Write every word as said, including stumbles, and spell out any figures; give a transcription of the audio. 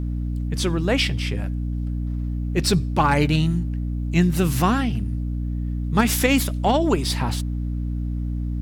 It's a relationship. It's abiding in the vine. My faith always has to